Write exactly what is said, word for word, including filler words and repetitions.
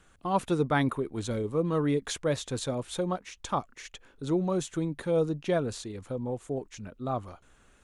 After the banquet was over, Marie expressed herself so much touched as almost to incur the jealousy of her more fortunate lover.